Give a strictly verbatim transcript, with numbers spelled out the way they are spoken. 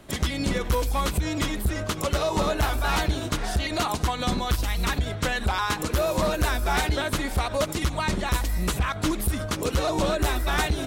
ìdí ni èkó continuity olówó làǹbárí ṣínà kan lọmọ ṣáínà ní pẹ́lá olówó làǹbárí fẹ́sì fàbókì wáyà Sakuti olówó làǹbárí